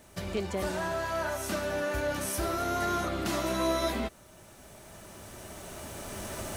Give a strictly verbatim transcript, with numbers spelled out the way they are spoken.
Continue.